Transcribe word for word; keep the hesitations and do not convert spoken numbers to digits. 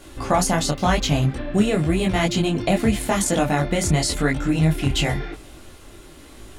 Across our supply chain, we are reimagining every facet of our business for a greener future.